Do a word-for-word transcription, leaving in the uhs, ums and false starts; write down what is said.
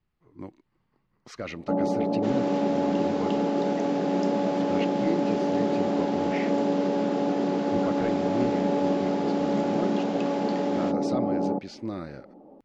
ну, скажем так, ассортимент в Ташкенте с этим попроще. Ну, по крайней мере, самая записная